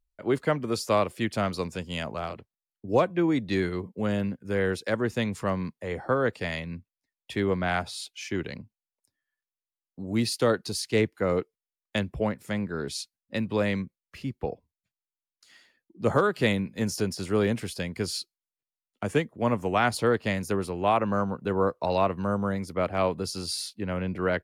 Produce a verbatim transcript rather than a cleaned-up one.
We've come to this thought a few times on Thinking Out Loud. What do we do when there's everything from a hurricane to a mass shooting? We start to scapegoat and point fingers and blame people. The hurricane instance is really interesting because I think one of the last hurricanes, there was a lot of murmur. There were a lot of murmurings about how this is, you know, an indirect